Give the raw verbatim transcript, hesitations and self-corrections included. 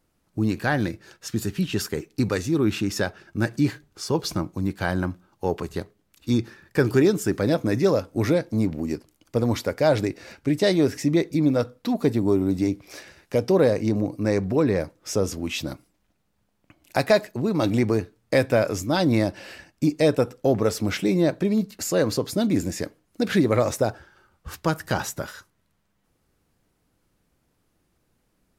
уникальной, специфической и базирующейся на их собственном уникальном опыте. И конкуренции, понятное дело, уже не будет, потому что каждый притягивает к себе именно ту категорию людей, которая ему наиболее созвучна. А как вы могли бы это знание и этот образ мышления применить в своем собственном бизнесе? Напишите, пожалуйста, в подкастах.